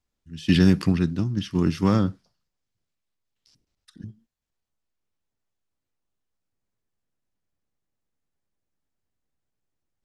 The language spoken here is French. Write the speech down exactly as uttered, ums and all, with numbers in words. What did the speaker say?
Je me suis jamais plongé dedans, mais je vois, je vois.